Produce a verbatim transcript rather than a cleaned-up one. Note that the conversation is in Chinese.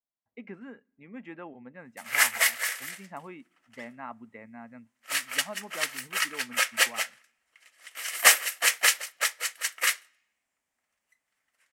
哎，可是你有没有觉得我们这样子讲话哈，我们经常会 then 啊不 then 啊这样子，讲话那么标准，你会觉得我们很奇怪？